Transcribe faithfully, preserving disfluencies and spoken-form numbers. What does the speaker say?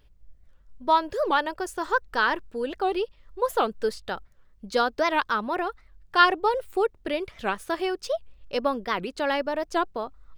ବନ୍ଧୁମାନଙ୍କ ସହ କାର୍‌ପୁଲ୍ କରି ମୁଁ ସନ୍ତୁଷ୍ଟ, ଯଦ୍ୱାରା ଆମର କାର୍ବନ୍ ଫୁଟ୍‌ପ୍ରିଣ୍ଟ୍ ହ୍ରାସ ହେଉଛି ଏବଂ ଗାଡ଼ି ଚଳାଇବାର ଚାପ